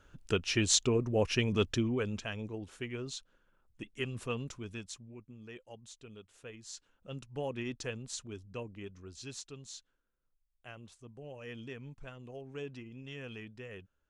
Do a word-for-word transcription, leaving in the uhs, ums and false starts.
that she stood watching the two entangled figures, the infant with its woodenly obstinate face and body tense with dogged resistance, and the boy limp and already nearly dead.